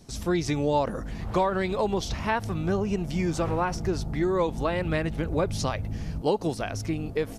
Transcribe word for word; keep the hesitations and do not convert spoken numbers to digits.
Freezing water, garnering almost half a million views on Alaska's Bureau of Land Management website. Locals asking if